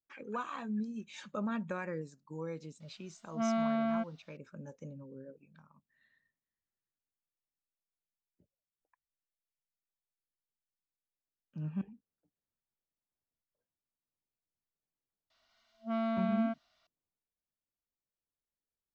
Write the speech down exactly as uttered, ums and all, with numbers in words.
Why me? But my daughter is gorgeous and she's so smart, and I wouldn't trade it for nothing in the world, you know. Hmm. Hmm.